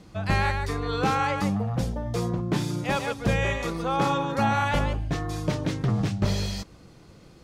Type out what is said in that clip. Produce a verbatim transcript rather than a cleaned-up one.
Acting like everything was alright.